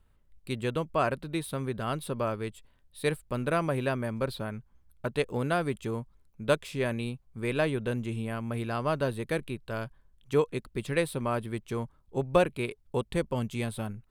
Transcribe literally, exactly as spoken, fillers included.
ਕਿ ਜਦੋਂ ਭਾਰਤ ਦੀ ਸੰਵਿਧਾਨ ਸਭਾ ਵਿੱਚ ਸਿਰਫ਼ ਪੰਦਰਾਂ ਮਹਿਲਾ ਮੈਂਬਰ ਸਨ ਅਤੇ ਉਨ੍ਹਾਂ ਵਿੱਚੋਂ ਦਕਸ਼ਯਾਨੀ ਵੇਲਾਯੁਧਨ ਜਿਹੀਆਂ ਮਹਿਲਾਵਾਂ ਦਾ ਜ਼ਿਕਰ ਕੀਤਾ, ਜੋ ਇੱਕ ਪਿਛੜੇ ਸਮਾਜ ਵਿੱਚੋਂ ਉੱਭਰ ਕੇ ਉੱਥੇ ਪਹੁੰਚੀਆਂ ਸਨ।